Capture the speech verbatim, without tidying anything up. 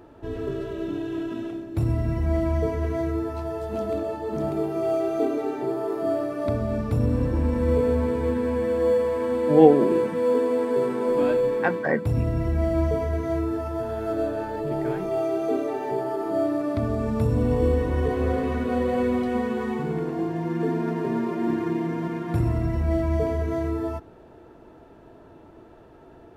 Wow. What? Apa sih? Uh, keep going.